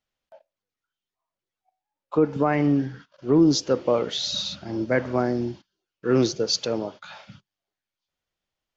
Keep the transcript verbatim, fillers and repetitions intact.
Good wine rules the purse, and bad wine ruins the stomach.